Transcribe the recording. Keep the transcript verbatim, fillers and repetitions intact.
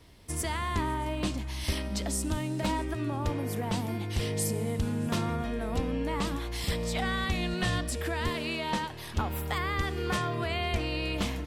Side, just knowing that the moment's right, sitting all alone now, trying not to cry out. I'll find my way.